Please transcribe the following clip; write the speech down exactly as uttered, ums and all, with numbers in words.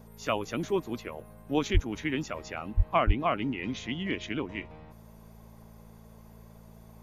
小强说足球，我是主持人小强。二零二零年十一月十六日。